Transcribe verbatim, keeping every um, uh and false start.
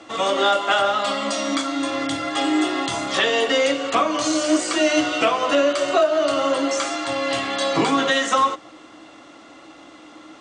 J'ai dépensé tant de force pour des enfants.